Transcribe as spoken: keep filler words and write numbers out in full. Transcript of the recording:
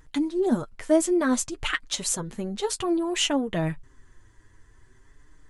And look, there's a nasty patch of something just on your shoulder.